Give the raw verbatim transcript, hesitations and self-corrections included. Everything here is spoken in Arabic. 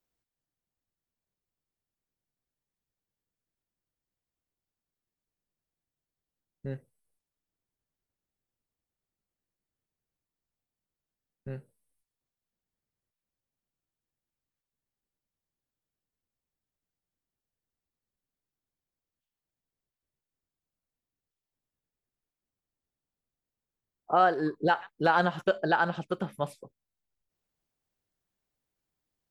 مم. مم. اه لا لا انا حط... لا انا حطيتها في مصفى.